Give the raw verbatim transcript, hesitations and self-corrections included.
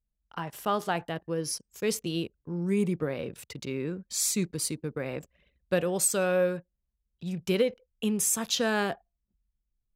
I felt like that was firstly really brave to do, super, super brave, but also you did it in such a